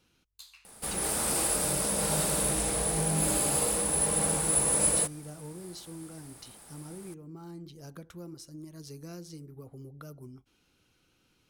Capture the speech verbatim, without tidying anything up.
Kiyira olw'ensonga nti amabibiro mangi agatuwa amasannyalaze gaazimbibwa ku mugga guno.